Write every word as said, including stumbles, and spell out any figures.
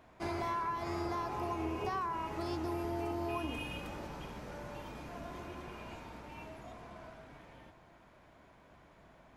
لعلكم تعقلون.